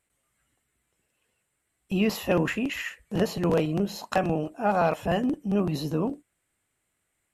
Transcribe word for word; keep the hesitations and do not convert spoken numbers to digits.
Yusef Awcic, d aselway n Useqqamu aɣerfan n ugezdu.